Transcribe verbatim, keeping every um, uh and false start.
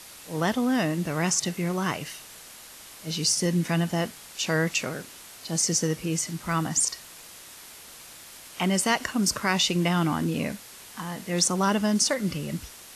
let alone the rest of your life, as you stood in front of that church or Justice of the Peace and promised. And as that comes crashing down on you, uh, there's a lot of uncertainty, and